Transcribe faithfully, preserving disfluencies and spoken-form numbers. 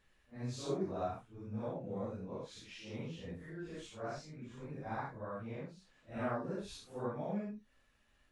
And so we left with no more than looks exchanged and fingertips resting between the back of our hands and our lips for a moment.